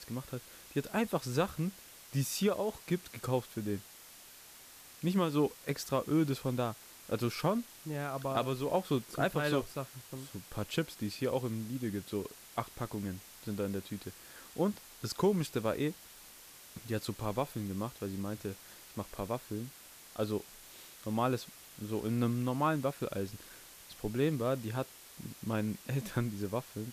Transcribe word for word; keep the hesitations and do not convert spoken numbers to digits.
gemacht hat. Die hat einfach Sachen, die es hier auch gibt, gekauft für den. Nicht mal so extra ödes von da. Also schon, ja, aber, aber so auch so einfach so, so ein paar Chips, die es hier auch im Lidl gibt. So acht Packungen sind da in der Tüte. Und das Komischste war eh, die hat so ein paar Waffeln gemacht, weil sie meinte, ich mache ein paar Waffeln. Also normales, so in einem normalen Waffeleisen. Das Problem war, die hat meinen Eltern diese Waffeln